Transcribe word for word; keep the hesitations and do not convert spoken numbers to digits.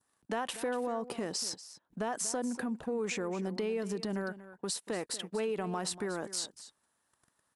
That farewell kiss, that sudden composure when the day of the dinner was fixed weighed on my spirits.